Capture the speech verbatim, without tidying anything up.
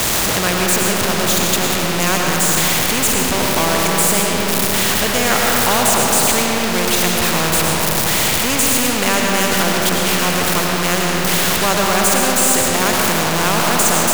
In my recently published Utopian Madness, these people are insane, but they are also extremely rich and powerful. These few madmen are wreaking havoc on humanity, while the rest of us sit back and allow ourselves